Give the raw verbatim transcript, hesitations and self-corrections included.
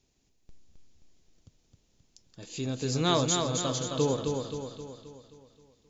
афина ты знала что Наташа тор